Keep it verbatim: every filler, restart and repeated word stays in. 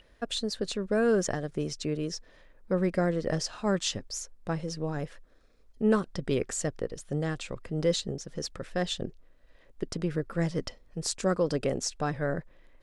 Options which arose out of these duties were regarded as hardships by his wife, not to be accepted as the natural conditions of his profession, but to be regretted and struggled against by her